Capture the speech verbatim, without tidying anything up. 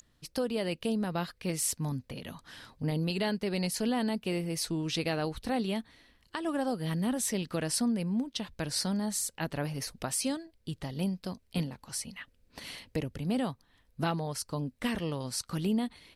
Historia de Keima Vázquez Montero, una inmigrante venezolana que desde su llegada a Australia ha logrado ganarse el corazón de muchas personas a través de su pasión y talento en la cocina. Pero primero, vamos con Carlos Colina,